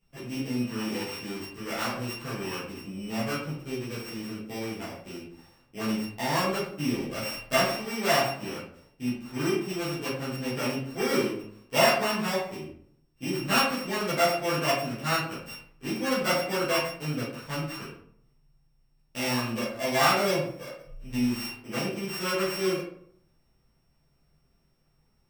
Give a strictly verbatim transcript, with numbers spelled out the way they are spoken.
knee injury issues throughout his career. He's never completed a season fully healthy. When he's on the field, especially last year, he proved he was a difference maker. He proved that when healthy, he's not just one of the best quarterbacks in the conference. He's one of the best quarterbacks in the country. And a lot of these ranking services,